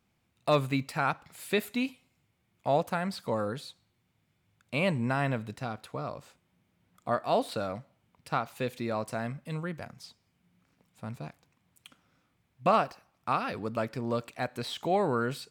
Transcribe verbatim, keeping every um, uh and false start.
of the top fifty all-time scorers and nine of the top twelve are also top fifty all-time in rebounds. Fun fact. But I would like to look at the scorers